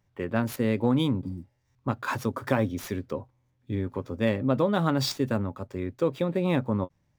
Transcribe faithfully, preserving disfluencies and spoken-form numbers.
で、男性ごにん、うん。まあ、家族会議するということで、まあ、どんな話してたのかというと、基本的にはこの